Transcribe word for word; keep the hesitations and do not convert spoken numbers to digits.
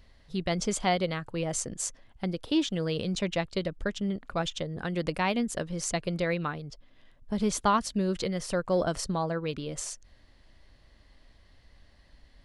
He bent his head in acquiescence, and occasionally interjected a pertinent question under the guidance of his secondary mind, but his thoughts moved in a circle of smaller radius.